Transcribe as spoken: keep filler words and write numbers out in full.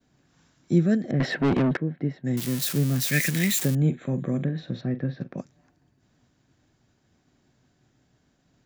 Even as we improve these measures, we must recognize the need for broader societal support.